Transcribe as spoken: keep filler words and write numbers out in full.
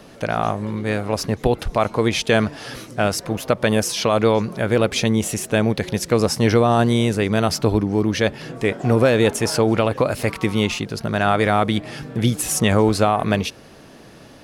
která je vlastně pod parkovištěm. Spousta peněz šla do vylepšení systému technického zasněžování, zejména z toho důvodu, že ty nové věci jsou daleko efektivnější, to znamená vyrábí víc sněhu za menší.